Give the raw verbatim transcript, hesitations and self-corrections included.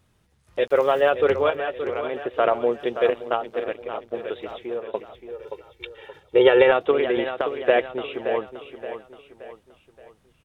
E per un allenatore come me sicuramente sarà molto interessante, perché appunto si sfidano degli allenatori, degli staff tecnici molto